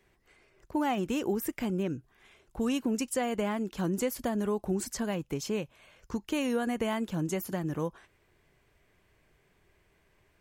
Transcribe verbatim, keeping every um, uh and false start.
콩아이디 오스카님, 고위공직자에 대한 견제수단으로 공수처가 있듯이 국회의원에 대한 견제수단으로